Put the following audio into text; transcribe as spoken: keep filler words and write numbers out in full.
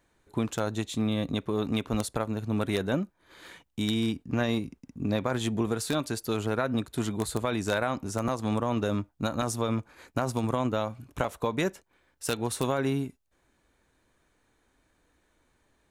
Kuńcza dzieci nie, niepo, niepełnosprawnych numer jeden. I naj, najbardziej bulwersujące jest to, że radni, którzy głosowali za, za nazwą, rondem, na, nazwą, nazwą Ronda Praw Kobiet, zagłosowali